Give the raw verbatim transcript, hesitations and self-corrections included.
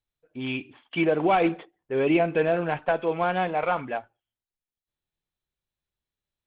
y Killer White deberían tener una estatua humana en la Rambla.